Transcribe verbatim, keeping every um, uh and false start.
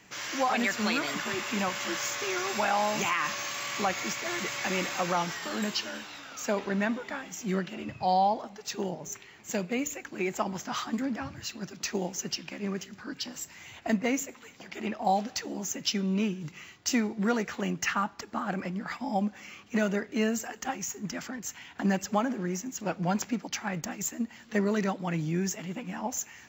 well, when you're cleaning. Really great, you know, for stairwells. Yeah. Like we said, I mean, around furniture. So remember, guys, you are getting all of the tools. So basically, it's almost one hundred dollars worth of tools that you're getting with your purchase. And basically, you're getting all the tools that you need to really clean top to bottom in your home. You know, there is a Dyson difference. And that's one of the reasons that once people try Dyson, they really don't want to use anything else.